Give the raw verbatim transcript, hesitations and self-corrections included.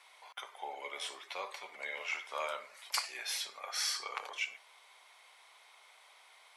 Какого результата мы ожидаем? Есть у нас очень